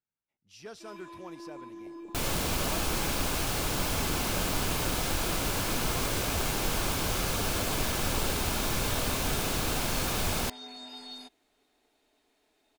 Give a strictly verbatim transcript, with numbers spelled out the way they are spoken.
Just under twenty-seven a game.